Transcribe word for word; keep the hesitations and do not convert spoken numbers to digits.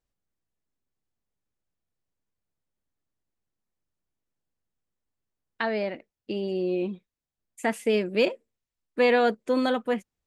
A ver, eh, o sea, se ve, pero tú no lo puedes.